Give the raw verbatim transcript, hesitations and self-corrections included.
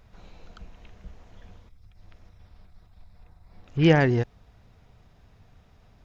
Iya dia.